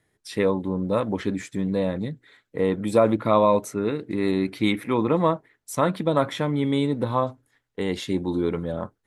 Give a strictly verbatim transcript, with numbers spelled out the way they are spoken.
şey olduğunda, boşa düştüğünde yani. E, güzel bir kahvaltı, e, keyifli olur ama sanki ben akşam yemeğini daha e, şey buluyorum ya.